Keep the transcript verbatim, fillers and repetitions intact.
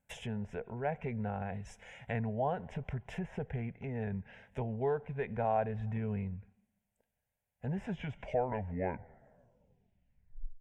Christians that recognize and want to participate in the work that God is doing. And this is just part of what